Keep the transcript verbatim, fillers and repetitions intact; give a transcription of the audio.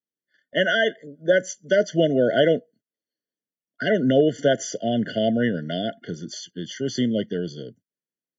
And I that's that's one where I don't I don't know if that's on Comrie or not, because it's it sure seemed like there was a